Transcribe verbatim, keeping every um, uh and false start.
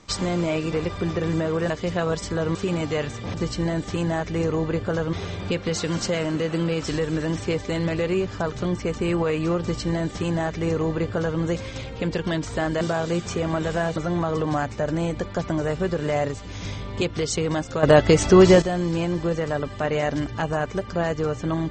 Sizden nägilik bildirilmegi bilen hakiki habarçylarym fin ederiz. Seçilen sinatly rubrikalarym gepleşigiň çäginde dinleýijilerimizin seslenmeleri, halkyň sesi we ýurt seçilen sinatly rubrikalarymyzy hem Türkmenistandan bagly temalarymyzyň maglumatlaryny dikkatiňize hödürläriz. Gepleşigi Moskwadaky studiýadan men Gözel alyp barýaryn. Azatlyk radiosynyň